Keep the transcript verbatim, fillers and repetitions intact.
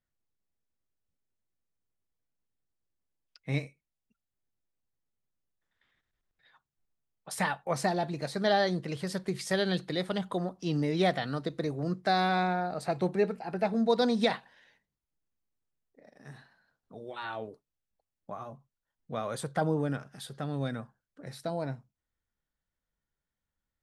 Eh, o sea, o sea, la aplicación de la inteligencia artificial en el teléfono es como inmediata, no te pregunta, o sea, tú pre- apretas un botón y ya. Wow, wow, wow, eso está muy bueno, eso está muy bueno, eso está bueno.